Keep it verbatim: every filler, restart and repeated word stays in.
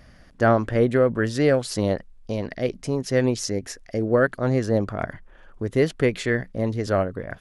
Dom Pedro Brazil sent, in eighteen seventy-six, a work on his empire, with his picture and his autograph.